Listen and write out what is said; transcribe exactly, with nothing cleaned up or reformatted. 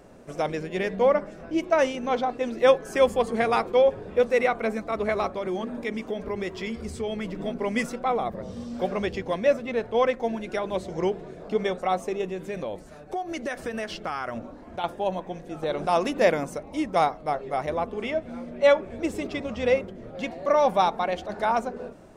da mesa diretora, e está aí, nós já temos, eu, se eu fosse o relator, eu teria apresentado o relatório ontem, porque me comprometi e sou homem de compromisso e palavra. Comprometi com a mesa diretora e comuniquei ao nosso grupo que o meu prazo seria dia dezenove. Como me defenestraram da forma como fizeram da liderança e da, da, da relatoria, eu me senti no direito de provar para esta casa